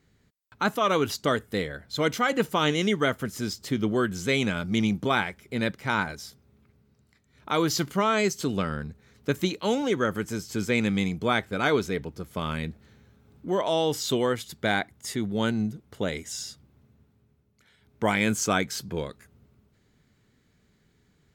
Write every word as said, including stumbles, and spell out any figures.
I thought I would start there, so I tried to find any references to the word Zena, meaning black, in Ebkaz. I was surprised to learn that the only references to Zena meaning black that I was able to find were all sourced back to one place: Brian Sykes' book.